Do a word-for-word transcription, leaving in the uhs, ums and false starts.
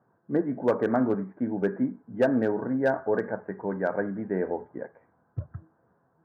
Medikuak emango dizkigu beti jan neurria orekatzeko jarraibide egokiak.